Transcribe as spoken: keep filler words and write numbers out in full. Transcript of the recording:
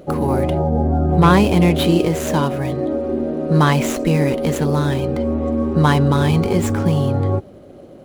Chord. My energy is sovereign. My spirit is aligned. My mind is clean.